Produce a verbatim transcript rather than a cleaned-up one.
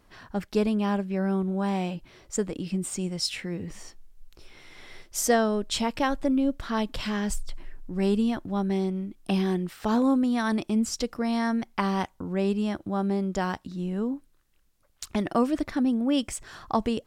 of getting out of your own way so that you can see this truth. So check out the new podcast, Radiant Woman, and follow me on Instagram at radiant woman dot u. And over the coming weeks, I'll be